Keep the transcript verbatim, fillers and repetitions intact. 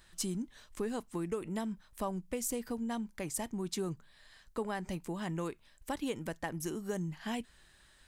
chín. Phối hợp với đội năm phòng P C không năm Cảnh sát môi trường. Công an thành phố Hà Nội phát hiện và tạm giữ gần hai